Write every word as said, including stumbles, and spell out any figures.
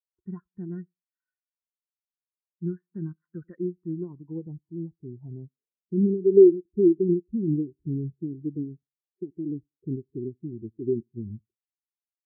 Brattarna. Lusten att störta ut ur ladugården slet i henne, men hon hade lovat pigen i pennräkningen själv idag så att han lätt kunde skriva färdigt i vinterrummet.